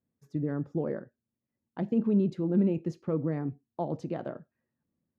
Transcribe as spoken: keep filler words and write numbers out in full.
to their employer. I think we need to eliminate this program altogether.